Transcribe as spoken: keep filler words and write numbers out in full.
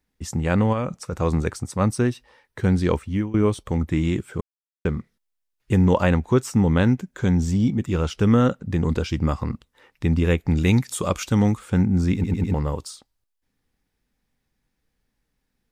nächsten Januar zweitausendsechsundzwanzig können Sie auf jurios punkt de für uns stimmen. In nur einem kurzen Moment können Sie mit Ihrer Stimme den Unterschied machen. Den direkten Link zur Abstimmung finden Sie in den Shownotes.